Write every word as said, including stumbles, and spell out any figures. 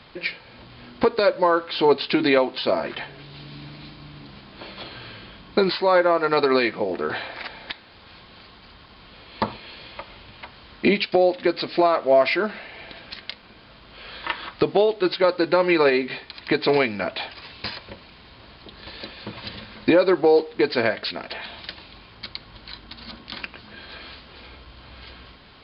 Put that mark so it's to the outside. Then slide on another leg holder. Each bolt gets a flat washer. The bolt that's got the dummy leg gets a wing nut. The other bolt gets a hex nut.